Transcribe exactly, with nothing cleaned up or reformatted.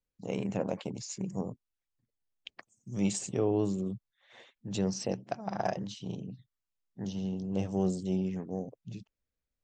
Daí entra naquele ciclo vicioso de ansiedade, de nervosismo, de